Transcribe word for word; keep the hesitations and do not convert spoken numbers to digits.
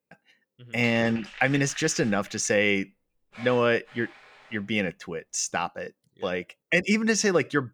Mm-hmm. And I mean, it's just enough to say, Noah, you're, you're being a twit. Stop it. Yeah. Like, and even to say like, you're